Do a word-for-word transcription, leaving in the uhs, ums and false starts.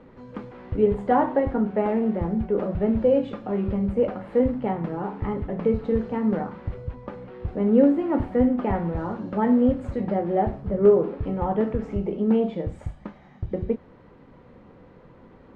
We'll start by comparing them to a vintage, or you can say a film camera, and a digital camera. When using a film camera, one needs to develop the roll in order to see the images. The